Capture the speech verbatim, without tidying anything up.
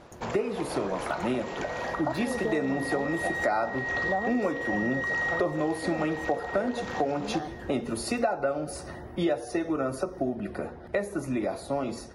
Desde o seu lançamento, o Disque Denúncia Unificado um oito um tornou-se uma importante ponte entre os cidadãos e a segurança pública. Estas ligações